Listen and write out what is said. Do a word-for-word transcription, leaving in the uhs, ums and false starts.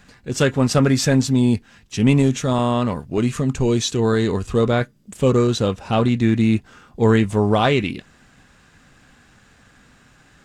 It's like when somebody sends me Jimmy Neutron or Woody from Toy Story or throwback photos of Howdy Doody or a variety